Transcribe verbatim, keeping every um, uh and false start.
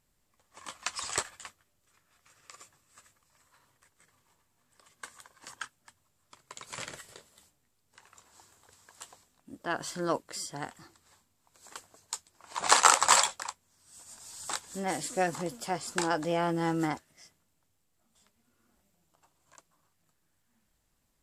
That's a lock set. Let's go for testing out the N M X.